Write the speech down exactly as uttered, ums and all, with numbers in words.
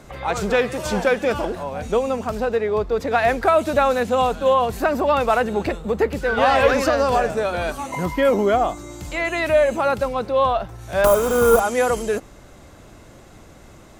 아 진짜 일 등 진짜 일 등 했다고? 어, 네. 너무너무 감사드리고 또 제가 M 카운트다운에서 또 수상 소감을 말하지 못했, 못했기 때문에 아, 여기 있어서 말했어요. 네. 몇 개월 후야? 일 위를 받았던 것도 에, 우리 아미 여러분들